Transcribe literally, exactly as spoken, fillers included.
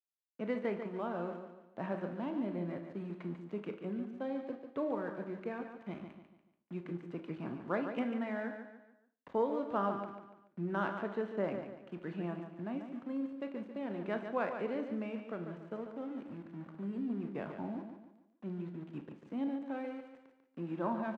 It is a glove that has a magnet in it so you can stick it inside the door of your gas tank. You can stick your hand right in there, pull the pump, not touch a thing. Keep your hands nice and clean, spick and span. And guess what? It is made from the silicone that you can clean when you get home, and you can keep it sanitized, and you don't have